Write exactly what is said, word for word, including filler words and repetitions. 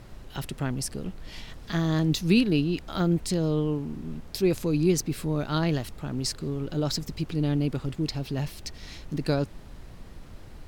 after primary school. And really, until three or four years before I left primary school, a lot of the people in our neighbourhood would have left. The girl